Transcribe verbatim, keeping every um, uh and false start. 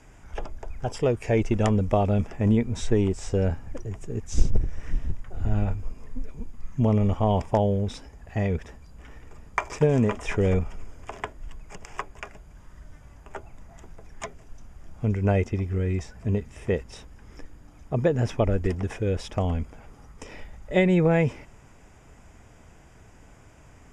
That's located on the bottom, and you can see it's uh, it's, it's uh, one and a half holes out. Turn it through one hundred eighty degrees and it fits. I bet that's what I did the first time. Anyway,